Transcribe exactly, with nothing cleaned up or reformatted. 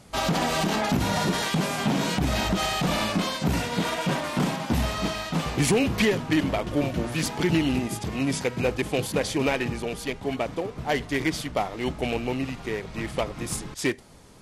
Jean-Pierre Bemba Gombo, vice-premier ministre, ministre de la Défense nationale et des anciens combattants, a été reçu par le haut commandement militaire des F A R D C.